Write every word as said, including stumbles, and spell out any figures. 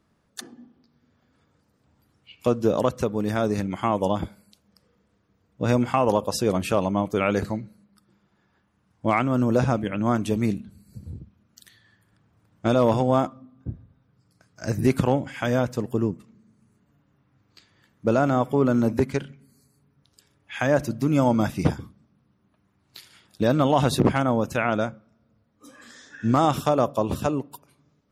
قد رتبوا لهذه المحاضرة، وهي محاضرة قصيرة إن شاء الله ما نطيل عليكم، وعنونوا لها بعنوان جميل، ألا وهو الذكر حياة القلوب. بل أنا أقول أن الذكر حياة الدنيا وما فيها، لأن الله سبحانه وتعالى ما خلق الخلق